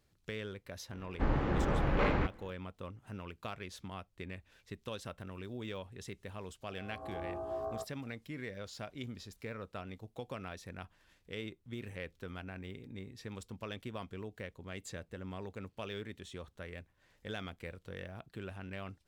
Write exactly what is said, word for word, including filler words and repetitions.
pelkäs, hän oli joskus ennakoimaton, hän oli karismaattinen, sitten toisaalta hän oli ujo ja sitten halusi paljon näkyä. Ja musta semmoinen kirja, jossa ihmisistä kerrotaan niin kuin kokonaisena, ei virheettömänä, niin, niin semmoista on paljon kivampi lukea, kun mä itse ajattelen. Mä oon lukenut paljon yritysjohtajien elämänkertoja ja kyllähän ne on